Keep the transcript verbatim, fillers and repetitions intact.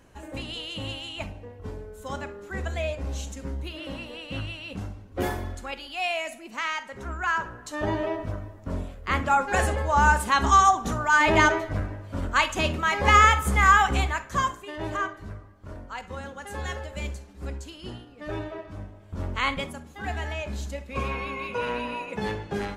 Fee for the privilege to pee. Twenty years we've had the drought, and our reservoirs have all dried up. I take my baths now in a coffee cup. I boil what's left of it for tea, and it's a privilege to pee.